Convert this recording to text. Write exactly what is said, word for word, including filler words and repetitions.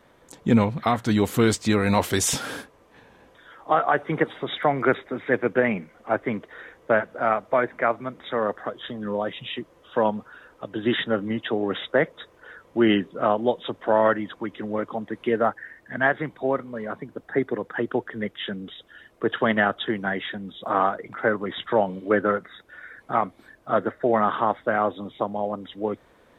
you know, after your first year in office? I, I think it's the strongest it's ever been. I think that uh, both governments are approaching the relationship from a position of mutual respect with uh, lots of priorities we can work on together. And as importantly, I think the people-to-people connections between our two nations are incredibly strong, whether it's um, uh, the four and a half thousand Samoans work